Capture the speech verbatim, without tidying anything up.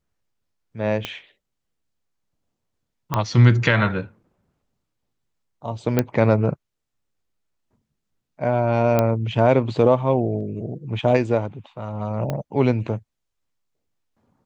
ماشي. عاصمة كندا. عاصمة كندا. آه مش عارف بصراحة ومش عايز اهبط، فقول انت.